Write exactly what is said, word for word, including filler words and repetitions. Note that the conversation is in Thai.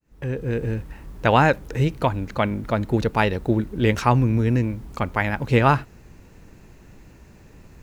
เออเออเออแต่ว่าเฮ้ยก่อนก่อนก่อนกูจะไปเดี๋ยวกูเลี้ยงข้าวมึงมื้อนึงก่อนไปนะโอเคป่ะ